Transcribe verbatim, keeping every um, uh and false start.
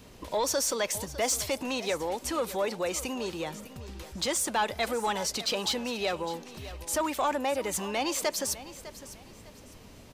Also selects the best fit media role to avoid wasting media. Just about everyone has to change a media role, so we've automated as many steps as